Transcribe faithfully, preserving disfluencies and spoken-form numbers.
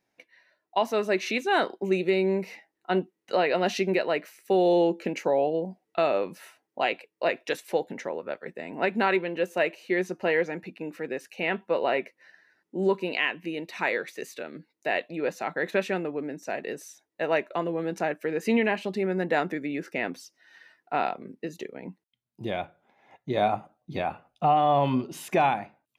Also, it's like she's not leaving un- like unless she can get like full control of like like just full control of everything. Like not even just like here's the players I'm picking for this camp, but like looking at the entire system that U S Soccer, especially on the women's side, is like on the women's side for the senior national team and then down through the youth camps um, is doing. Yeah. Yeah. Yeah. Um, Sky,